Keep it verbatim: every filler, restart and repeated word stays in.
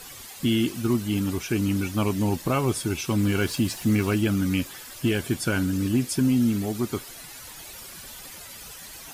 и другие нарушения международного права, совершенные российскими военными и официальными лицами, не могут